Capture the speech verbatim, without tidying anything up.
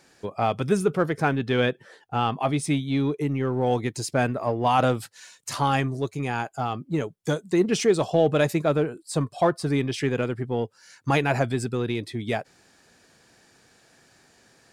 Uh, but this is the perfect time to do it. Um, obviously, you in your role get to spend a lot of time looking at, um, you know, the, the industry as a whole, but I think other some parts of the industry that other people might not have visibility into yet.